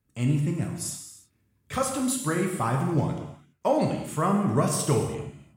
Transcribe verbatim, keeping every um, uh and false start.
anything else. Custom Spray five in one, only from Rust-Oleum.